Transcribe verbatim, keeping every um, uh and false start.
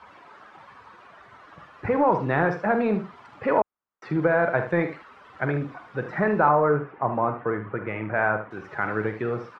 Paywall's nasty. I mean, paywall too bad. I think. I mean, the ten dollars a month for the Game Pass is kind of ridiculous.